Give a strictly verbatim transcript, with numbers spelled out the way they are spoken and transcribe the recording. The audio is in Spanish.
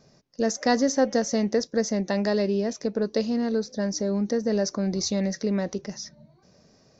Las calles adyacentes presentan galerías que protegen a los transeúntes de las condiciones climáticas.